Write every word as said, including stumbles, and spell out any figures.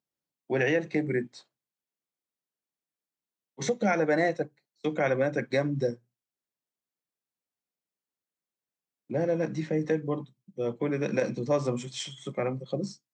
والعيال كبرت. وسُك على بناتك، سُك على بناتك جامدة. لا، لا، لأ، دي فايتاك برضه، ده كل ده لأ أنت بتهزر ما شُفتش سُك على بناتك خالص؟